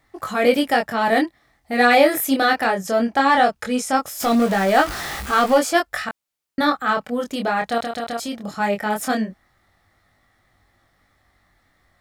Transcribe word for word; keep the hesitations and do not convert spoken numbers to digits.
खडेरीका कारण रायलसीमाका जनता र कृषक समुदाय आवश्यक खाद्यान्न आपूर्तिबाट वञ्चित भएका छन्।